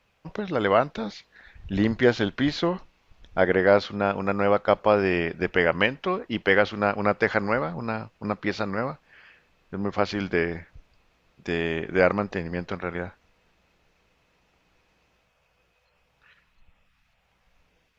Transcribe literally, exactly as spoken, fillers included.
Pues la levantas, limpias el piso, agregas una, una nueva capa de, de pegamento y pegas una, una teja nueva, una, una pieza nueva. Es muy fácil de, de, de dar mantenimiento en realidad.